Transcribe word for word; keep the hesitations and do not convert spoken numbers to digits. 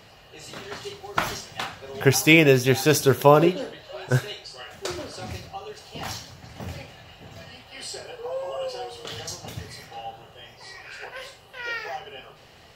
Christine, is your sister funny?